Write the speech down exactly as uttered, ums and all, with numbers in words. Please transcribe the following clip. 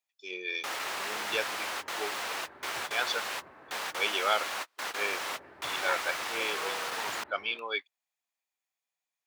que un guía turístico de confianza puede llevar. Eh, y la verdad es que hoy es un camino de